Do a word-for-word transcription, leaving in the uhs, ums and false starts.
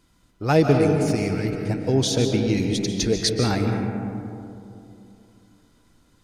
Labelling theory can also be used to explain